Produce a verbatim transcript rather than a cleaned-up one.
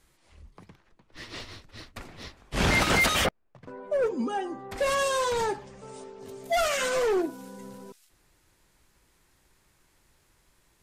Oh my god! Wow!